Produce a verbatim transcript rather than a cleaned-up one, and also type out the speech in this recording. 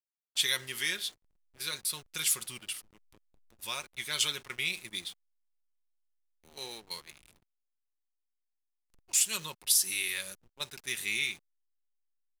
chega a minha vez, diz, olha, são três farturas para levar, e o gajo olha para mim e diz, oh Bobby, o senhor não aprecia, levanta-te e ri.